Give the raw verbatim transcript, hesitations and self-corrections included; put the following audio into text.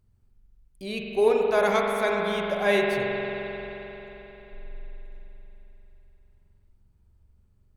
ई कोन तरहक संगीत अछि?